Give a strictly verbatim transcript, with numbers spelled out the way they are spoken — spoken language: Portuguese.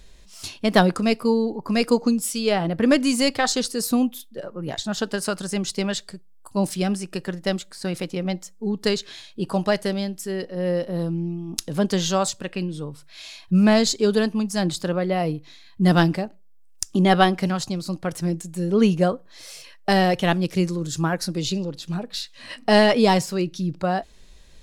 Então, e como é, que eu, como é que eu conheci a Ana? Primeiro dizer que acho este assunto, aliás, nós só, só trazemos temas que confiamos e que acreditamos que são efetivamente úteis e completamente uh, um, vantajosos para quem nos ouve. Mas eu durante muitos anos trabalhei na banca, e na banca nós tínhamos um departamento de legal, uh, que era a minha querida Lourdes Marques, um beijinho Lourdes Marques, uh, e a sua equipa.